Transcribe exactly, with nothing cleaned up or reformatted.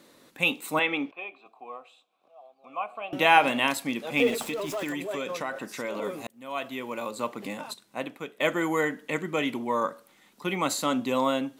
Paint flaming pigs, of course. When my friend Davin asked me to paint his fifty-three foot tractor trailer, I had no idea what I was up against. I had to put everywhere, everybody to work, including my son Dylan,